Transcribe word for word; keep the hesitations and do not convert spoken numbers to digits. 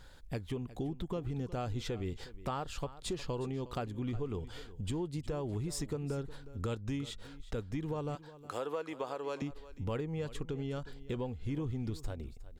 একজন কৌতুকাভিনেতা হিসেবে তাঁর সবচেয়ে স্মরণীয় কাজগুলি হল জো জিতা ওহি সিকন্দর, গর্দিশ, তকদিরওয়ালা, ঘরওয়ালি বাহারওয়ালি, বড়ে মিয়াঁ ছোট মিয়াঁ এবং হিরো হিন্দুস্তানি।